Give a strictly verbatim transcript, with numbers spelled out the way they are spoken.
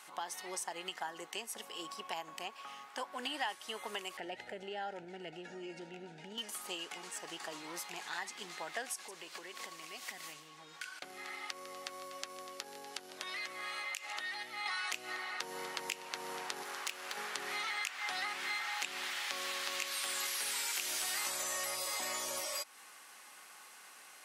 पास वो सारे निकाल देते हैं, सिर्फ एक ही पहनते हैं। तो उन्हीं राखियों को मैंने कलेक्ट कर लिया और उनमें लगे हुए जो भी बीड्स थे उन सभी का यूज़ मैं आज इन बॉटल्स को डेकोरेट करने में कर रही हूँ।